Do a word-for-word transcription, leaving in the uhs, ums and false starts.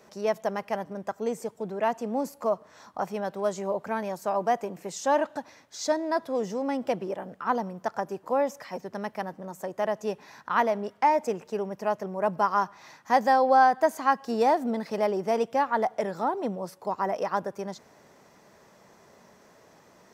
كييف تمكنت من تقليص قدرات موسكو، وفيما تواجه أوكرانيا صعوبات في الشرق شنت هجوما كبيرا على منطقة كورسك، حيث تمكنت من السيطرة على مئات الكيلومترات المربعة. هذا وتسعى كييف من خلال ذلك على إرغام موسكو على إعادة نشر